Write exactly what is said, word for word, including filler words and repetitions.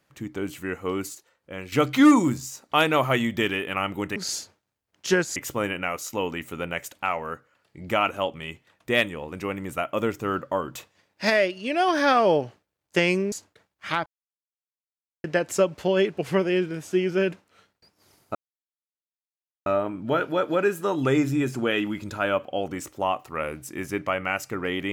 two-thirds of your host, and J'accuse! I know how you did it, and I'm going to just explain it now slowly for the next hour. God help me. Daniel, and joining me is that other third, Art. Hey, you know how things happen at some point before the end of the season? Um, what, what, what is the laziest way we can tie up all these plot threads? Is it by masquerading